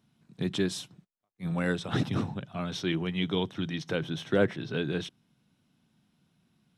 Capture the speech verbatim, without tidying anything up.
it just wears on you, honestly, when you go through these types of stretches. That's